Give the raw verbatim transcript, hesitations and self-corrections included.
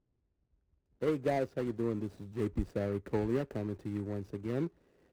Hey guys, how you doing? This is J P Sarikolia coming to you once again.